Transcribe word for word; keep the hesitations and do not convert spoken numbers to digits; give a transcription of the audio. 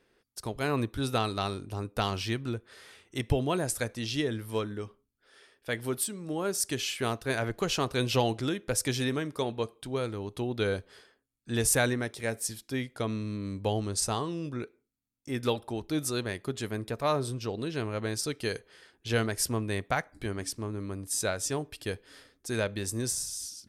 Tu comprends? On est plus dans, dans, dans le tangible. Et pour moi, la stratégie, elle va là. Fait que vois-tu, moi, ce que je suis en train, avec quoi je suis en train de jongler, parce que j'ai les mêmes combats que toi, là, autour de laisser aller ma créativité comme bon me semble, et de l'autre côté, de dire, ben écoute, j'ai vingt-quatre heures dans une journée, j'aimerais bien ça que j'ai un maximum d'impact, puis un maximum de monétisation, puis que, tu sais, la business